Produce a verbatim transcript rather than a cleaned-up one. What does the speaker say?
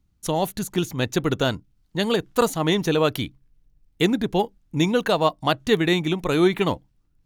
Soft skills മെച്ചപ്പെടുത്താൻ ഞങ്ങൾ എത്ര സമയം ചെലവാക്കി, എന്നിട്ട് ഇപ്പോ നിങ്ങൾക്ക് അവ മറ്റെവിടെയെങ്കിലും പ്രയോഗിക്കണോ?